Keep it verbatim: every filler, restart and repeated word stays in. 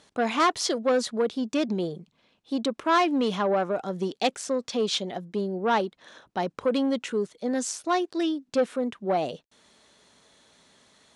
Perhaps it was what he did mean. He deprived me, however, of the exultation of being right by putting the truth in a slightly different way.